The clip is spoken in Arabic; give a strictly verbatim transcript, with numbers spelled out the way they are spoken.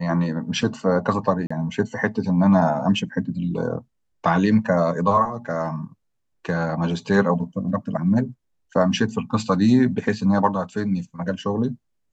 يعني مشيت في كذا طريق، يعني مشيت في حته ان انا امشي في حته التعليم كاداره، ك كماجستير او دكتور اداره الاعمال. فمشيت في القصه دي بحيث ان هي برضه هتفيدني في مجال شغلي.